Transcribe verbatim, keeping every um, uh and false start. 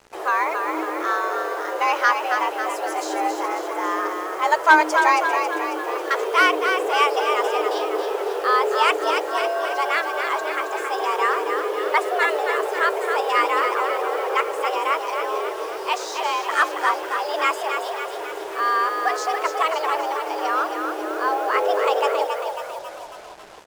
car. Um, I'm very happy that this was issued, and uh, I look forward to driving it. أختار سيارة سيارة سيارتي بنام من أجل هذه السيارة. بسمع من أصحاب السيارة أو ملاك السيارات إيش الأفضل اللي يناسبني. كل شركة بتعمل عروض اليوم وأكيد حيقدم